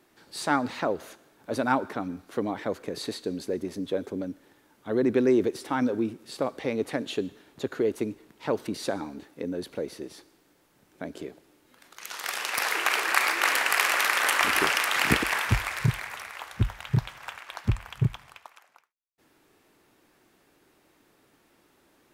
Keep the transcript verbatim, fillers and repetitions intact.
Sound health as an outcome from our healthcare systems, ladies and gentlemen. I really believe it's time that we start paying attention to creating healthy sound in those places. Thank you. Thank you.